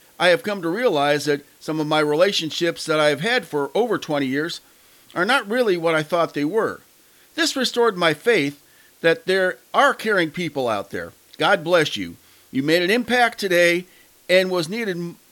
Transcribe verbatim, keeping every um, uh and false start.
I have come to realize that some of my relationships that I have had for over twenty years are not really what I thought they were. This restored my faith that there are caring people out there. God bless you. You made an impact today and was needed